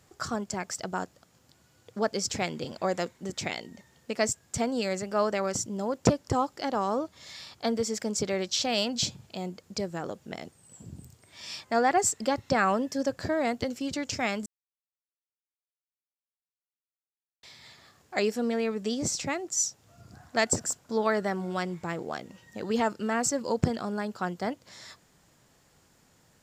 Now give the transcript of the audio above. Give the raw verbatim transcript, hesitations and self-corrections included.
context about what is trending or the, the trend. Because ten years ago, there was no TikTok at all, and this is considered a change and development. Now let us get down to the current and future trends. Are you familiar with these trends? Let's explore them one by one. We have massive open online content.